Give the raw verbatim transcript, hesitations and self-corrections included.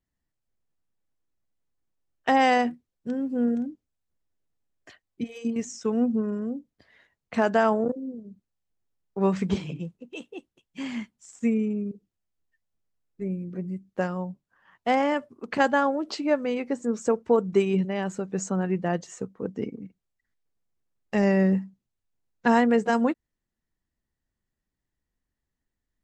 É, uhum, isso, uhum. Cada um, Wolfgang. Sim, sim, bonitão. É, cada um tinha meio que assim, o seu poder, né? A sua personalidade, o seu poder. É. Ai, mas dá muito.